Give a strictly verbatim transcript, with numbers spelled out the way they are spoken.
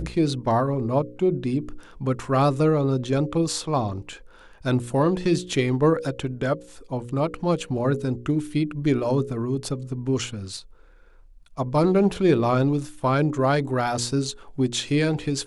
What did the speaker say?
his burrow not too deep, but rather on a gentle slant, and formed his chamber at a depth of not much more than two feet below the roots of the bushes, abundantly lined with fine dry grasses which he and his